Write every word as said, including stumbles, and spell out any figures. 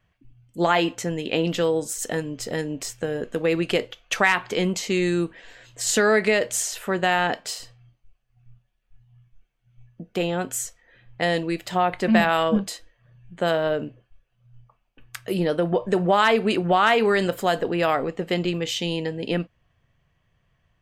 light and the angels and and the the way we get trapped into surrogates for that dance. And we've talked about mm-hmm. the you know the the why we why we're in the flood that we are with the vending machine and the imp-